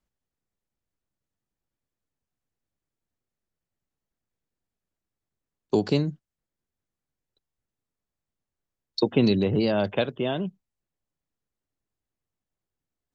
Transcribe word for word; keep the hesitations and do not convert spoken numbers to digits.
توكن. توكن اللي هي كارت يعني.